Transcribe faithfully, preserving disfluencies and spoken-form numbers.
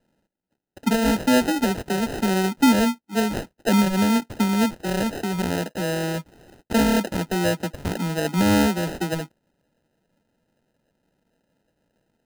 There was a high school who was anonymous who was there who had a bad apple left hot and red nose, or she was